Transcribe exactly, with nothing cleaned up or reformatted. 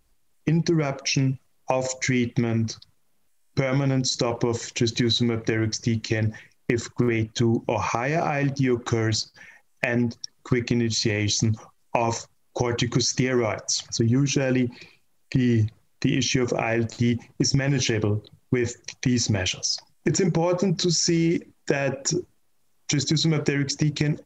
interruption of treatment, permanent stop of trastuzumab deruxtecan if grade two or higher I L D occurs, and quick initiation of corticosteroids. So usually the, the issue of I L D is manageable with these measures. It's important to see that trastuzumab deruxtecan